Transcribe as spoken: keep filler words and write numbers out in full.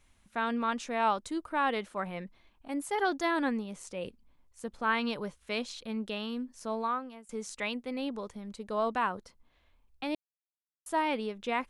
found Montreal too crowded for him, and settled down on the estate, supplying it with fish and game so long as his strength enabled him to go about. And in the society of Jack